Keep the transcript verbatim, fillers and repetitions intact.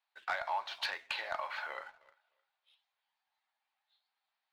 I ought to take care of her.